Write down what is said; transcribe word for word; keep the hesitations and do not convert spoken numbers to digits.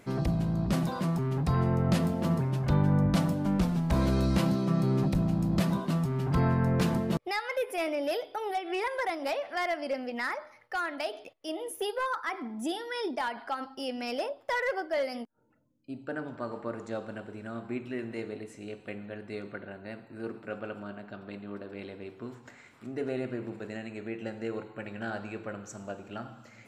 நமது சேனலில் உங்கள் விளம்பரங்கள் வர விரும்பினால் contact in Siva at Gmail dot com இமெயிலில் தொடர்பு கொள்ளுங்கள். இப்போ நம்ம பார்க்க போகிற ஜாப் என்ன பார்த்தீங்கன்னா, வீட்டில் இருந்தே வேலை செய்ய பெண்கள் தேவைப்படுறாங்க. இது ஒரு பிரபலமான கம்பெனியோட வேலைவாய்ப்பு. இந்த வேலைவாய்ப்பு பார்த்தீங்கன்னா நீங்கள் வீட்டிலேருந்தே ஒர்க் பண்ணிங்கன்னா அதிக பணம் சம்பாதிக்கலாம்.